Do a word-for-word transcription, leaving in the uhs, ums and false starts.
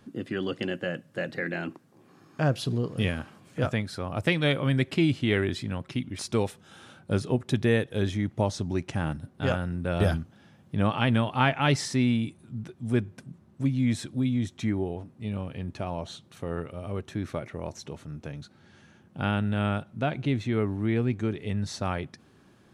if you're looking at that that teardown. Absolutely. Yeah, yeah, I think so. I think that, I mean, the key here is, you know, keep your stuff as up to date as you possibly can. Yeah. And um, yeah. you know, I know I I see th- with we use we use Duo, you know, in Talos for uh, our two factor auth stuff and things, and uh, that gives you a really good insight